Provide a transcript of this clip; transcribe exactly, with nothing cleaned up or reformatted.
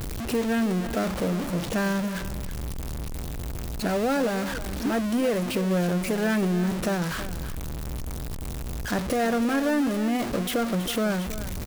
ki rangi papul otara lawala ma dyere kiwero ki rangi matar atero ma rangine ocwak ocwak